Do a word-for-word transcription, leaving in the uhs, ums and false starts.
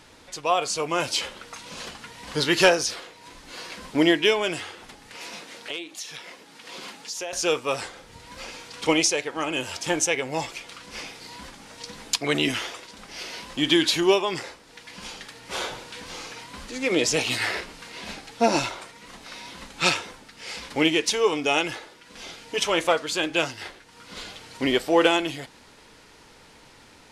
about it so much is because when you're doing eight sets of a twenty second run and a ten second walk, when you you do two of them, just give me a second. When you get two of them done, you're twenty-five percent done. When you get four done, you're